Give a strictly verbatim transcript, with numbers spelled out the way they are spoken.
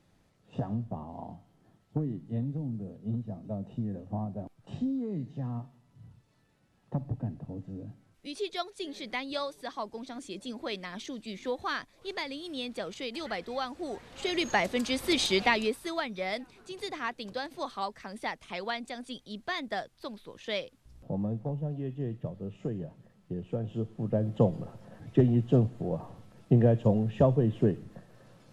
想法哦，会严重的影响到企业的发展。企业家他不敢投资。语气中尽是担忧。四号工商协进会拿数据说话，一百零一年缴税六百多万户，税率百分之四十，大约四万人。金字塔顶端富豪扛下台湾将近一半的综所税。我们工商业界缴的税啊，也算是负担重了。建议政府啊，应该从消费税